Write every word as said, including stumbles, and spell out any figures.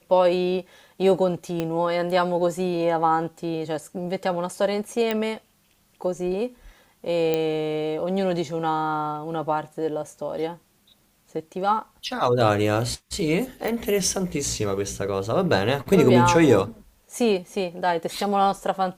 poi io continuo e andiamo così avanti, cioè s- inventiamo una storia insieme, così, e ognuno dice una, una parte della storia. Se ti va, Ciao Dalia, sì, è interessantissima questa cosa, va bene? Quindi comincio proviamo. io. Sì, sì, dai, testiamo la nostra fantasia.